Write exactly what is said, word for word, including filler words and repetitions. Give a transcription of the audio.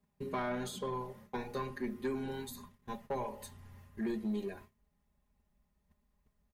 Par un sort pendant que deux monstres emportent Ludmilla.